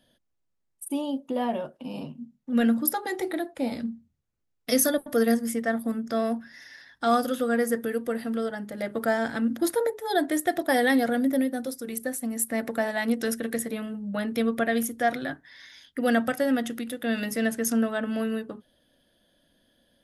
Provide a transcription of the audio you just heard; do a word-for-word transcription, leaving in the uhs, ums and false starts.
Sí, claro. Eh, bueno, justamente creo que eso lo podrías visitar junto a otros lugares de Perú, por ejemplo, durante la época, am- justamente durante esta época del año. Realmente no hay tantos turistas en esta época del año, entonces creo que sería un buen tiempo para visitarla. Y bueno, aparte de Machu Picchu que me mencionas que es un lugar muy, muy popular.